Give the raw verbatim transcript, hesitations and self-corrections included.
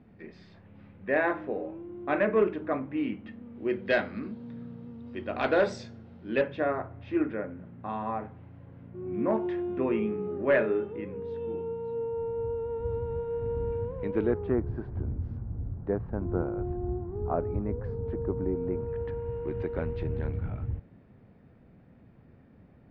Therefore, unable to compete with them, with the others, lecture children are not doing well in schools. In the lecture existence, death and birth are inextricably linked with the Kanchenjunga.